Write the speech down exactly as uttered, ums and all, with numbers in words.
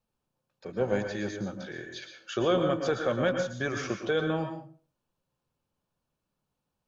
То давайте ее смотреть. Шилой Мацеха Мец Биршутену.